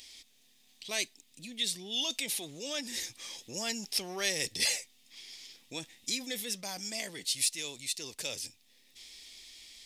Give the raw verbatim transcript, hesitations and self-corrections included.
Like, you just looking for one one thread. One, even if it's by marriage, you still you still a cousin.